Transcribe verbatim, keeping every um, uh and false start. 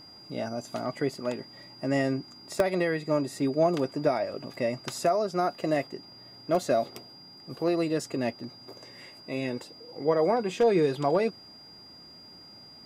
Yeah, that's fine. I'll trace it later. And then secondary is going to C one with the diode. Okay, the cell is not connected. No cell. Completely disconnected. And what I wanted to show you is my wave